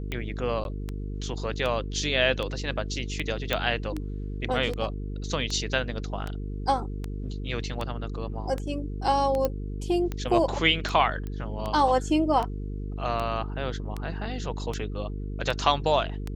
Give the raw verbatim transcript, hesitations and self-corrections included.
有一个组合叫 G Idol， 他现在把 G 去掉就叫 Idol， 里面有个宋雨琦在的那个团。嗯，你你有听过他们的歌吗？我听，呃，我听过什么 Queen Card 什么？啊，我听过。呃，还有什么？还还有一首口水歌，啊，叫 Tomboy。